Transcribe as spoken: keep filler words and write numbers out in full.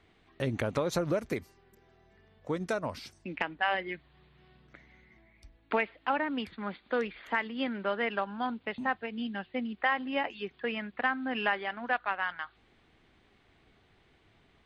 Encantado de saludarte. Cuéntanos. Encantada yo. Pues ahora mismo estoy saliendo de los Montes Apeninos en Italia y estoy entrando en la llanura padana.